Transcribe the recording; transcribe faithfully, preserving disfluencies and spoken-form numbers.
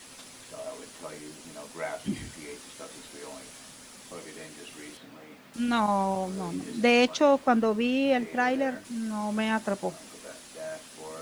So I would tell you, you know, graphs and G P H and stuff is we only plugged it in just recently. No, no, no. De hecho, cuando vi el tráiler no me atrapó.